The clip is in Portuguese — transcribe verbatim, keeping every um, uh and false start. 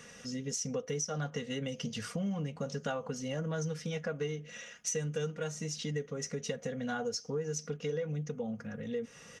Inclusive, assim, botei só na T V meio que de fundo enquanto eu tava cozinhando, mas no fim acabei sentando para assistir depois que eu tinha terminado as coisas, porque ele é muito bom, cara. Ele é